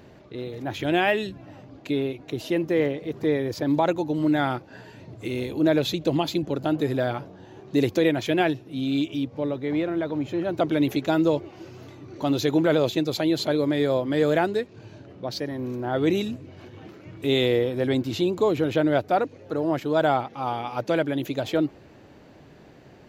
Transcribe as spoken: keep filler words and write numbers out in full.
eh, nacional que, que siente este desembarco como una, eh, uno de los hitos más importantes de la, de la historia nacional. Y, y por lo que vieron en la comisión ya están planificando, cuando se cumplan los doscientos años, algo medio, medio grande. Va a ser en abril eh, del veinticinco, yo ya no voy a estar, pero vamos a ayudar a, a, a toda la planificación.